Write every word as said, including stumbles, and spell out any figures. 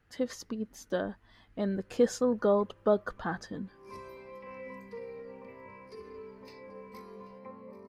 active speedster in the Kissel Gold bug pattern.